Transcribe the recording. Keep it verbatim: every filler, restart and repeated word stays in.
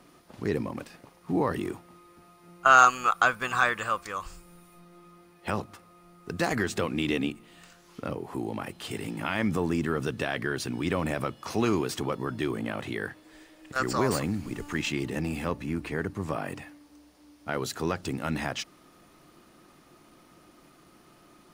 Wait a moment. Who are you? Um, I've been hired to help you. Help? The Daggers don't need any... Oh, who am I kidding? I'm the leader of the Daggers, and we don't have a clue as to what we're doing out here. If That's you're willing, awesome. We'd appreciate any help you care to provide. I was collecting unhatched...